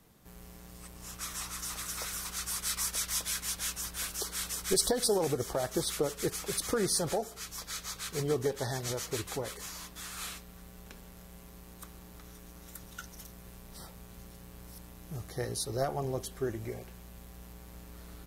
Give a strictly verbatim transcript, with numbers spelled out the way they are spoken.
This takes a little bit of practice, but it, it's pretty simple, and you'll get the hang of it pretty quick. Okay, so that one looks pretty good.